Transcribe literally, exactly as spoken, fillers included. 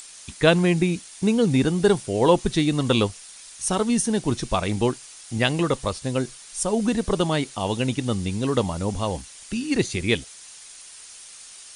വിൽക്കാൻ വേണ്ടി നിങ്ങൾ നിരന്തരം ഫോളോ അപ്പ് ചെയ്യുന്നുണ്ടല്ലോ. സർവീസിനെക്കുറിച്ച് പറയുമ്പോൾ ഞങ്ങളുടെ പ്രശ്നങ്ങൾ സൗകര്യപ്രദമായി അവഗണിക്കുന്ന നിങ്ങളുടെ മനോഭാവം തീരെ ശരിയല്ല.